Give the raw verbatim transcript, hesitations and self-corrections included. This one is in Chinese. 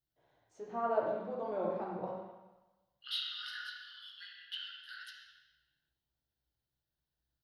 其他的一部都没有看过。